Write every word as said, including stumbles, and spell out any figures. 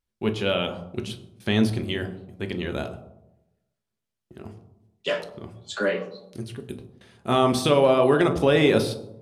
which uh, which fans can hear. They can hear that. You know. Yeah, so, it's great. It's great. Um, so uh, we're gonna play a.